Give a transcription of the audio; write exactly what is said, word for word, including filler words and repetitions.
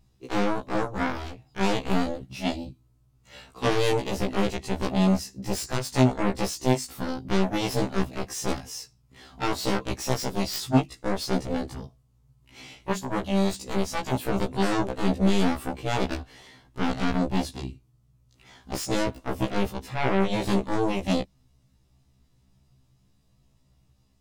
L O Y I N G. Chlorine is an adjective that means disgusting or distasteful by reason of excess. Also, excessively sweet or sentimental. Here's the word used in a sentence from the Globe and Mail for Canada by Adam Bisbee. A snap of the Eiffel Tower using only the